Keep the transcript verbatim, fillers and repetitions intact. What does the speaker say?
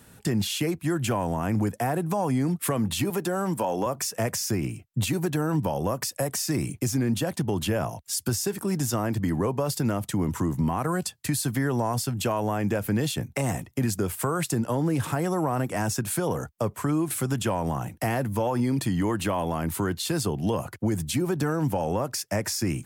And shape your jawline with added volume from Juvederm Volux X C. Juvederm Volux X C is an injectable gel specifically designed to be robust enough to improve moderate to severe loss of jawline definition. And it is the first and only hyaluronic acid filler approved for the jawline. Add volume to your jawline for a chiseled look with Juvederm Volux X C.